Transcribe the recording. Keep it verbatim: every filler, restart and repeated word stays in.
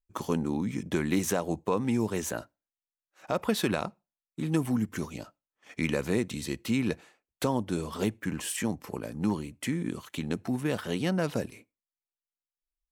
grenouilles, de lézards aux pommes et aux raisins. Après cela, il ne voulut plus rien. Il avait, disait-il, tant de répulsion pour la nourriture qu'il ne pouvait rien avaler.